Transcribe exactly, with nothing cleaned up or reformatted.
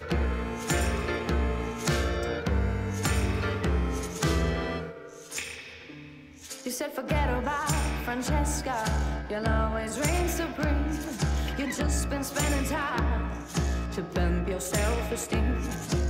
You said forget about Francesca, you'll always reign supreme. You've just been spending time to pimp your self-esteem.